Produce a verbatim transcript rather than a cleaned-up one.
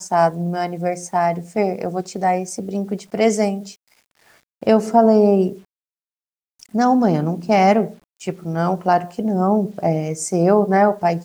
passado, no meu aniversário, Fer, eu vou te dar esse brinco de presente. Eu falei, não, mãe, eu não quero. Tipo, não, claro que não, é seu, né? O pai